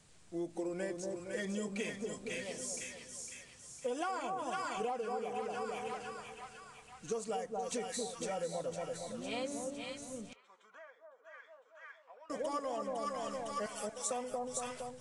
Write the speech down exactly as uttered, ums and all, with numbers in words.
will coronate a new king. A lamb without a ruler, just like chicks without a mother. Yes. Yes. To call on, call on, son,